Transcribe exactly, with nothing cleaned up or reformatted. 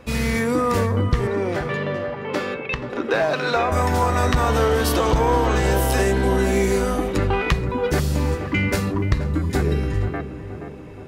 You, that loving one another is the only thing real.